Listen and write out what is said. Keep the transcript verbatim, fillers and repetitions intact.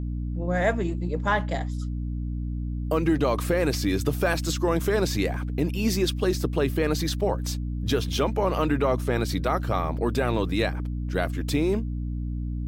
wherever you get your podcasts. Underdog Fantasy is the fastest growing fantasy app and easiest place to play fantasy sports. Just jump on underdog fantasy dot com or download the app. Draft your team,